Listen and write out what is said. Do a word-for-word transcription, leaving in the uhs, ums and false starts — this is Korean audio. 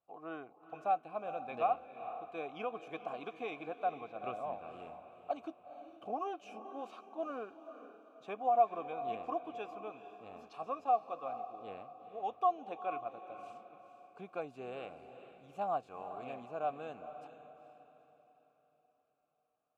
검사한테 하면은 내가 네. 그때 일억을 주겠다 이렇게 얘기를 했다는 거잖아요. 그렇습니다. 예. 아니 그 돈을 주고 사건을 제보하라 그러면 예. 이 브로커 죄수는 예. 무슨 자선사업가도 아니고 예. 뭐 어떤 대가를 받았다는 거예요? 그러니까 이제 이상하죠. 왜냐면 이 사람은